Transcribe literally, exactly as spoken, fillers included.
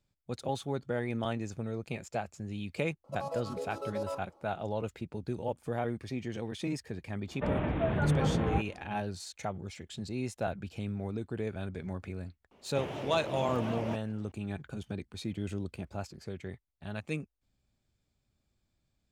What's also worth bearing in mind is when we're looking at stats in the U K, that doesn't factor in the fact that a lot of people do opt for having procedures overseas because it can be cheaper, especially as travel restrictions eased, that became more lucrative and a bit more appealing. So why are more men looking at cosmetic procedures or looking at plastic surgery? And I think